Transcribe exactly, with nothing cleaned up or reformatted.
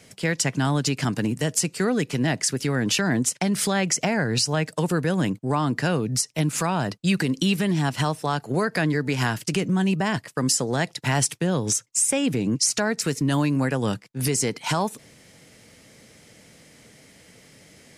care technology company that securely connects with your insurance and flags errors like overbilling, wrong codes, and fraud. You can even have HealthLock work on your behalf to get money back from select past bills. Saving starts with knowing where to look. Visit health